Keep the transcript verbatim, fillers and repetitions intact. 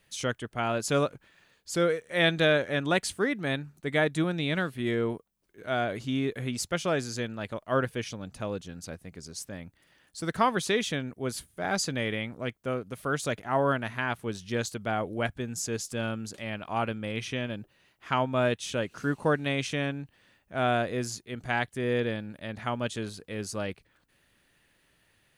instructor pilot. So, so and uh, and Lex Friedman, the guy doing the interview, uh, he he specializes in like artificial intelligence, I think is his thing. So the conversation was fascinating. Like the the first like hour and a half was just about weapon systems and automation and how much like crew coordination uh, is impacted and, and how much is is like